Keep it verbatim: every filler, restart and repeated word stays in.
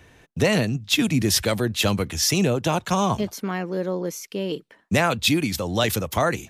Then Judy discovered Chumba Casino dot com. It's my little escape. Now Judy's the life of the party.